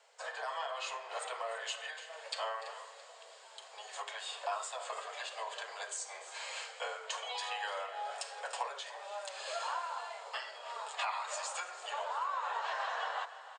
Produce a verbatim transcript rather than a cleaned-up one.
Die haben wir aber schon öfter mal gespielt. Ähm, nie wirklich ernsthaft veröffentlicht, nur auf dem letzten äh, Tonträger Apology. Ha, siehst du? Ja.